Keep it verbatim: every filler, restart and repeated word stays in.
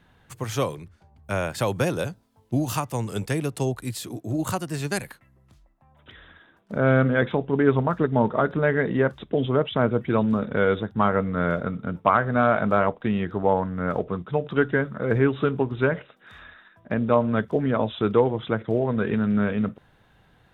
persoon uh, zou bellen, hoe gaat dan een teletalk iets, hoe gaat het in zijn werk? Um, ja, ik zal het proberen zo makkelijk mogelijk uit te leggen. Je hebt op onze website heb je dan uh, zeg maar een, een, een pagina en daarop kun je gewoon uh, op een knop drukken, uh, heel simpel gezegd. En dan uh, kom je als uh, doof of slechthorende in een, uh, in een